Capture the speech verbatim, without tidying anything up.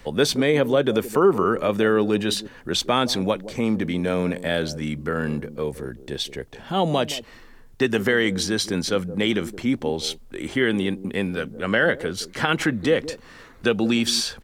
Well, this may have led to the fervor of their religious response in what came to be known as the Burned Over District. How much did the very existence of Native peoples here in the in the Americas contradict the beliefs